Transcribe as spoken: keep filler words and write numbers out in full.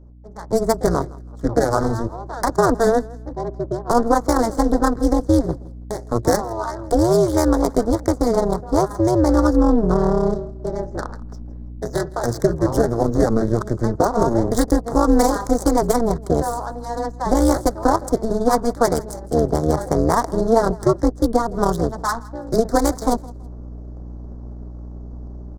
Exactement. Super, allons-y. Attends un peu. On doit faire la salle de bain privative. Ok. Et j'aimerais te dire que c'est la dernière pièce, mais malheureusement non. Est-ce que le budget grandit à mesure que tu me parles ou... Je te promets que c'est la dernière pièce. Derrière cette porte, il y a des toilettes. Et derrière celle-là, il y a un tout petit garde-manger. Les toilettes sont